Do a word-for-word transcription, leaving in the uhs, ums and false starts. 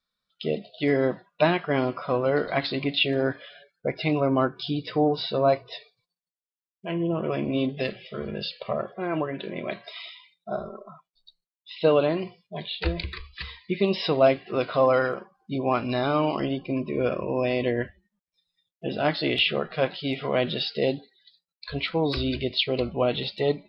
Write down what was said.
get your background color, actually get your rectangular marquee tool, select, and you don't really need that for this part, uh, we're going to do it anyway. Uh, fill it in, actually. You can select the color you want now, or you can do it later. There's actually a shortcut key for what I just did. Control Z gets rid of what I just did.